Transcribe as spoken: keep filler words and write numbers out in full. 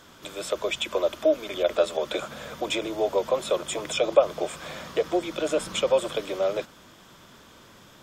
w wysokości ponad pół miliarda złotych. Udzieliło go konsorcjum trzech banków. Jak mówi prezes Przewozów Regionalnych